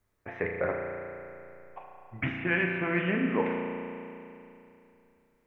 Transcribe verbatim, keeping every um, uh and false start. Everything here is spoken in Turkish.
Gerçekten. Bir şey söyleyeyim mi?